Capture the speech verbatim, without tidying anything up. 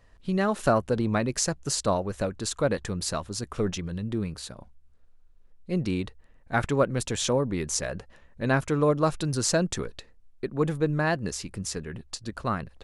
He now felt that he might accept the stall without discredit to himself as a clergyman in doing so. Indeed, after what Mister Sorby had said, and after Lord Lufton's assent to it, it would have been madness, he considered, to decline it.